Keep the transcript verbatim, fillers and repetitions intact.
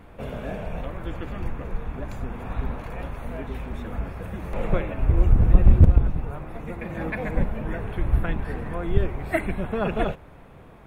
Electric fence for use.